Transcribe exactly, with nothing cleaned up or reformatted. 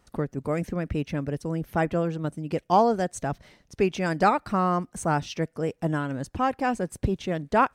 through going through my Patreon, but it's only five dollars a month and you get all of that stuff. It's patreon.com slash strictly anonymous podcast. That's patreon.com